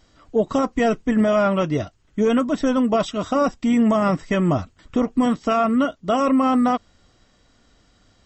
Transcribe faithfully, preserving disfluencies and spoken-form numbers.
Okap ýazyp bilmegiňle diýär. Ýöne bu sözüň başga has giň manysy hem bar. Türkmenistanyny darmanna